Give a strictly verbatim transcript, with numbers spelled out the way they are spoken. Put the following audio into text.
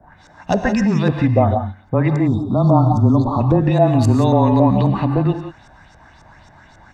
אל תגיד לי וסיבה, תגיד לי למה זה לא מכבד לנו, זה לא, לא, לא מכבד אותי.